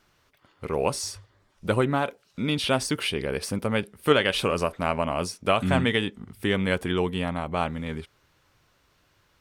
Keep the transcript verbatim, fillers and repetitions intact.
rossz, de hogy már nincs rá szükséged, és szerintem egy főleg egy sorozatnál van az, de akár mm. még egy filmnél, trilógiánál, bárminél is.